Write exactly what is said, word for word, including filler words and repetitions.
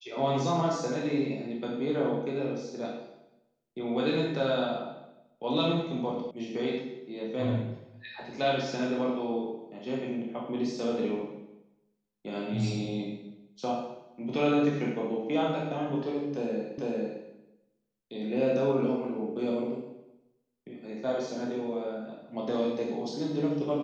هو نظامها السنة دي هنبقى كبيرة وكده، بس لأ. وبعدين أنت، والله ممكن برضه مش بعيد، هي فعلا اه. هتتلعب السنة دي برضه. يعني شايف إن الحكم لسه بدري برضه بز... يعني. صح. البطولة دي هتفرق برضه. وفي عندك كمان بطولة آه، اللي هي دوري الأمم الأوروبية برضه هتتلعب السنة دي. وهم دا- دا- واصلين دلوقتي برضه